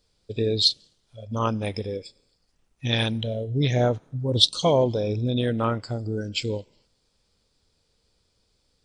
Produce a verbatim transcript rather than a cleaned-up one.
it is uh, non-negative. And uh, we have what is called a linear non-congruential